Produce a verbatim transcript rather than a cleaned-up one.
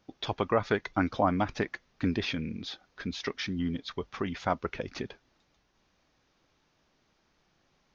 topographic and climatic conditions, construction units were pre-fabricated.